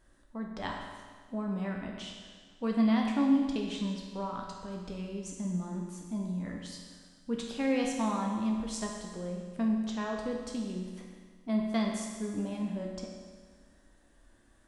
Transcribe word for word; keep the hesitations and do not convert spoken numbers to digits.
or death, or marriage, or the natural mutations wrought by days and months and years, which carry us on imperceptibly from childhood to youth, and thence through manhood to